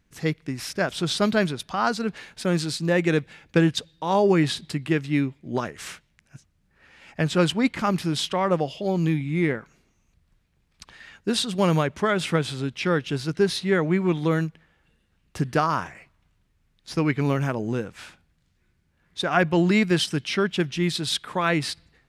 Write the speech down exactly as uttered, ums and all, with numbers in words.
take these steps. So sometimes it's positive, sometimes it's negative, but it's always to give you life. And so as we come to the start of a whole new year, this is one of my prayers for us as a church, is that this year we would learn to die so that we can learn how to live. So I believe this, the Church of Jesus Christ